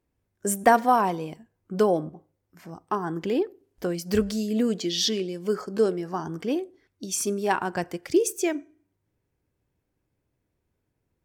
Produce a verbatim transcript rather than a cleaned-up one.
сдавали дом в Англии, то есть другие люди жили в их доме в Англии, и семья Агаты Кристи